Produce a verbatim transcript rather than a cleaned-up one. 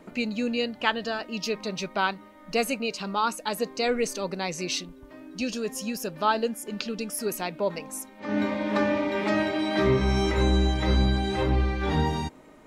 The European Union, Canada, Egypt and Japan designate Hamas as a terrorist organization due to its use of violence, including suicide bombings.